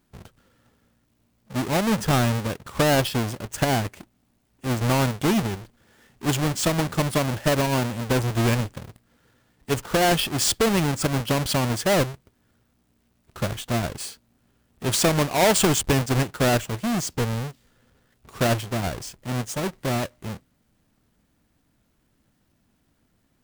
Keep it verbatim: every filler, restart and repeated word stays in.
The only time that Crash's attack is non-gated is when someone comes on him head-on and doesn't do anything. If Crash is spinning and someone jumps on his head, Crash dies. If someone also spins and hit Crash while he's spinning, Crash dies. And it's like that in